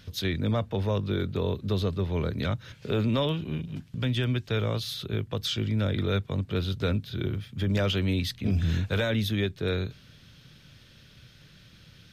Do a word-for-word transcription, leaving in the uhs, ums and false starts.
ma powody do, do zadowolenia. No, będziemy teraz patrzyli, na ile pan prezydent w wymiarze miejskim mhm. realizuje te